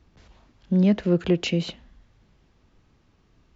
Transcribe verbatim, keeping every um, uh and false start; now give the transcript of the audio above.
нет выключись